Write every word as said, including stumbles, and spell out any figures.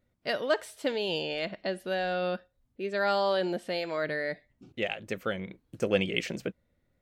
It looks to me as though these are all in the same order. Yeah, different delineations, but